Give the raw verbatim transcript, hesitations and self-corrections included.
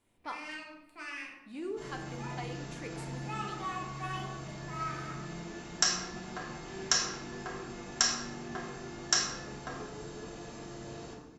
But you have been playing tricks with me.